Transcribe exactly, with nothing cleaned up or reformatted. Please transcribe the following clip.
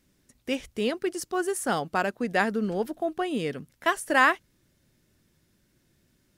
Ter tempo e disposição para cuidar do novo companheiro. Castrar